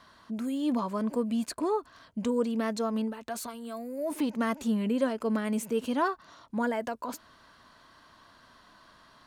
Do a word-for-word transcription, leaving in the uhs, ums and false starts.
दुई भवनको बिचको डोरीमा जमिनबाट सयौँ फिट माथि हिँडिरहेको मानिस देखेर मलाई त कस्तो